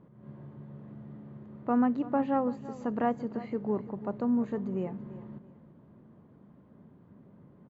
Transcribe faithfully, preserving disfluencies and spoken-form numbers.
Помоги, пожалуйста, собрать эту фигурку, потом уже две.